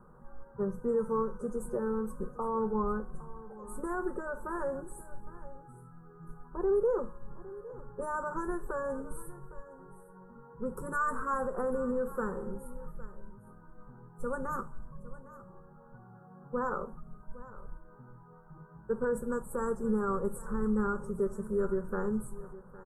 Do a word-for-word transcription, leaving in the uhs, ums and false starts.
Those beautiful digistones we all want. So now we go to friends. What do we do? We have a hundred friends. We cannot have any new friends. So what now? Well, the person that said, you know, it's time now to ditch a few of your friends,